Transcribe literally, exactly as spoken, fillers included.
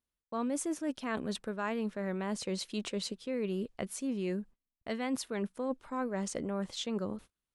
While Missus LeCount was providing for her master's future security at Seaview, events were in full progress at North Shingle.